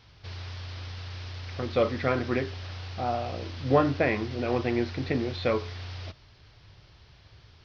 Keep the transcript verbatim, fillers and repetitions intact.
And so if you're trying to predict uh, one thing, and that one thing is continuous, so